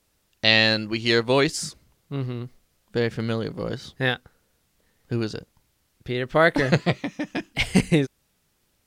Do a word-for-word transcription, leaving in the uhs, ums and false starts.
And we hear a voice. Mm-hmm. Very familiar voice. Yeah. Who is it? Peter Parker.